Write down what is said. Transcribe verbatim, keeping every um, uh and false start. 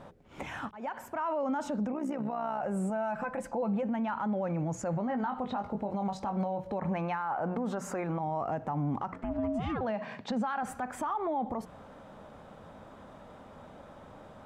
А як справи у наших друзів з хакерського об'єднання Anonymous? Вони на початку повномасштабного вторгнення дуже сильно там активно діяли. Чи зараз так само? Просто